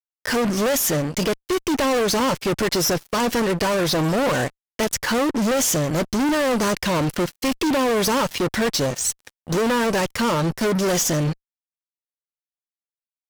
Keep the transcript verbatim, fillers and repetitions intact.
Code LISTEN to get fifty dollars off your purchase of five hundred dollars or more. That's code LISTEN at Blue Nile dot com for fifty dollars off your purchase. Blue Nile dot com, code LISTEN.